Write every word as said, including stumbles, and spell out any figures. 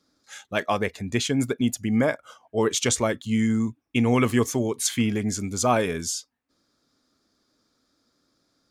Like, are there conditions that need to be met? Or it's just like you, in all of your thoughts, feelings, and desires,